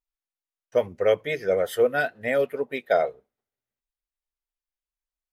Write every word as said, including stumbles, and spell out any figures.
Són propis de la zona neotropical.